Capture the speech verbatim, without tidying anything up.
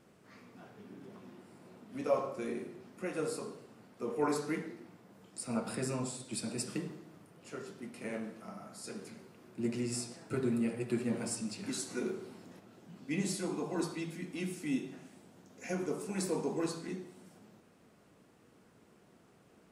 Without the presence of the Holy Spirit, sans la présence du Saint-Esprit, church became a cemetery. L'Église peut devenir et devient un cimetière. It's the ministry of the Holy Spirit. If we have the fullness of the Holy Spirit,